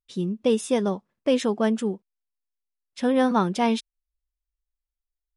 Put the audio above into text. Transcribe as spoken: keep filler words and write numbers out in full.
频被泄露，备受关注。成人网站